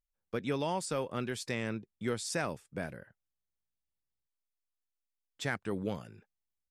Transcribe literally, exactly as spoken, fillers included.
but you'll also understand yourself better. Chapter one.